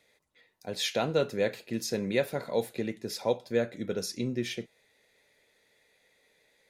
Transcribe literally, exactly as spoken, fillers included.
Als Standardwerk gilt sein mehrfach aufgelegtes Hauptwerk über das indische